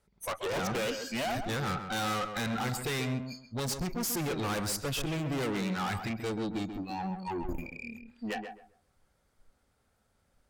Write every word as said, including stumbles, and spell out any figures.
That's good. Yeah. Yeah. Uh, and I think once people see it live, especially in the arena, I think they will be blown away. Yeah.